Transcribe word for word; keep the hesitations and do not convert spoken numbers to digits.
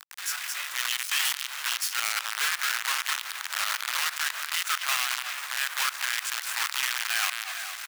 And you see these uh, very, very rugged uh, Neutrik, Ethercon network connections for in and out.